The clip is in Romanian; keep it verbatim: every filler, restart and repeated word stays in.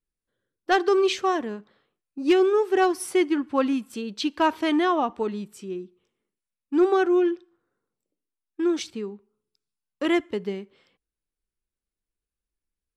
Dar, domnișoară, eu nu vreau sediul poliției, ci cafeneaua poliției. Numărul? Nu știu. Repede.